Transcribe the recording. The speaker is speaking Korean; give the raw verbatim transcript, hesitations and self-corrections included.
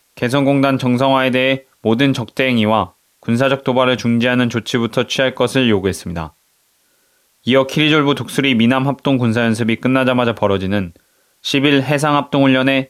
개성공단 정상화에 대해 모든 적대 행위와 군사적 도발을 중지하는 조치부터 취할 것을 요구했습니다. 이어 키리졸브 독수리 미남 합동 군사연습이 끝나자마자 벌어지는 십일 해상합동훈련에